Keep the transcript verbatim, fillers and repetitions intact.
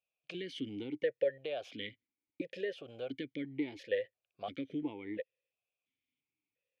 इतले सुंदर ते पड्डे आसले इतले सुंदर ते पड्डे आसले म्हाका खूब आवडले.